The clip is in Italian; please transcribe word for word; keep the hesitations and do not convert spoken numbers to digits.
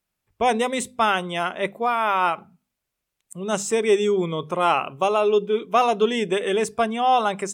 Poi andiamo in Spagna e qua una serie di uno tra Valladolid e l'Espanyol, anche se